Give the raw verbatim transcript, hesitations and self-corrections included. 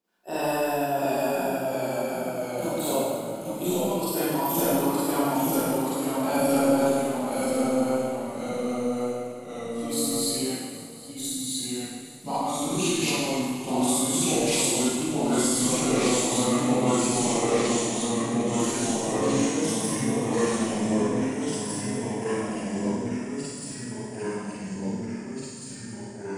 Eh, non so, non lo so, cosa stiamo facendo, cosa stiamo facendo, cosa stiamo facendo. Eh, sì, sì, sì, sì, sì, sì. Ma secondo te diciamo tutta questa discorso, se tu volessi sapere la cosa sempre più bella di cosa sapere, la cosa sempre più bella di cosa sapere, cosa fino a poi cosa fino a poi cosa fino a poi